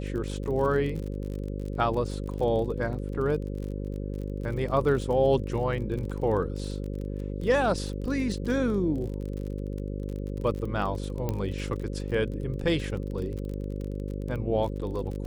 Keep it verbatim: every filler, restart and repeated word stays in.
It's your story, Alice called after it, and the others all joined in chorus. Yes, please do! But the mouse only shook its head impatiently and walked a little